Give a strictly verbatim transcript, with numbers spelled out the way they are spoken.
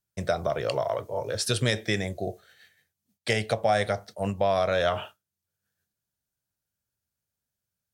mitään tarjolla alkoholia. Sitten jos miettii niin kuin keikkapaikat, on baareja,